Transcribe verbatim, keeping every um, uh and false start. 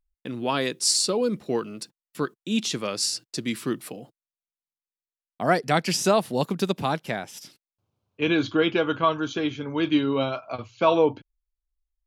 and why it's so important for each of us to be fruitful. All right, Doctor Self, welcome to the podcast. It is great to have a conversation with you, uh, a fellow